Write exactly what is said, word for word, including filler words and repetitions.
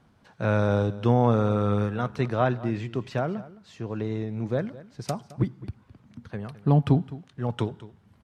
euh, dont euh, l'intégrale des Utopiales sur les nouvelles, c'est ça ? Oui. Très bien. L'Anto. L'Anto.